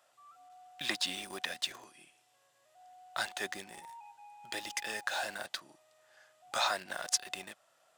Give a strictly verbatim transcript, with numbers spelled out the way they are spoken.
ልጄ ወዳጄ ሆይ አንተ ግን በሊቀ ካህናቱ በሐና ጸዴ